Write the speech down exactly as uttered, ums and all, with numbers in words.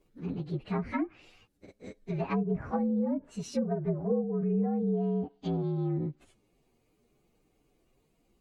ונגיד ככה, ואז יכול להיות ששוב הבירור לא יהיה,